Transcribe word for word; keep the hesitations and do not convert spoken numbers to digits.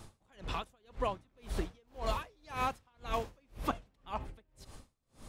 快点爬出来，要不然我就被水淹没了！哎呀，惨了，我被飞到飞起。